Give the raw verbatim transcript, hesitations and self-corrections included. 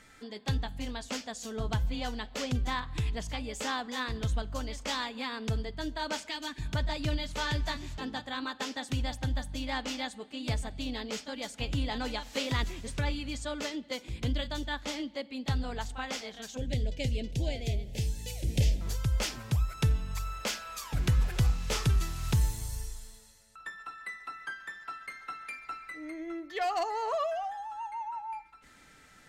De tanta firma suelta solo vacía una cuenta. Las calles hablan, los balcones callan. Donde tanta vascaba, batallones faltan. Tanta trama, tantas vidas, tantas tiraviras. Boquillas atinan, historias que hilan o ya filan. Spray disolvente, entre tanta gente pintando las paredes, resuelven lo que bien pueden. Yo